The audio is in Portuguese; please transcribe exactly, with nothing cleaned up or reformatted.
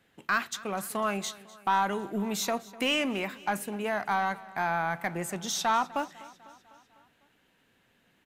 articulações para o Michel Temer assumir a, a, a cabeça de chapa.